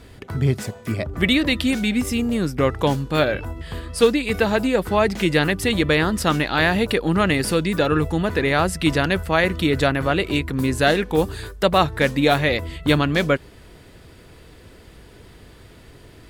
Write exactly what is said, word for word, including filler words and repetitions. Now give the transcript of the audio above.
भेज सकती है। वीडियो देखिए B B C news dot com पर। सऊदी इत्तेहादी अफवाज की जानिब से ये बयान सामने आया है कि उन्होंने सऊदी दारुल हुकूमत रियाज की जानिब फायर किए जाने वाले एक मिसाइल को तबाह कर दिया है। यमन में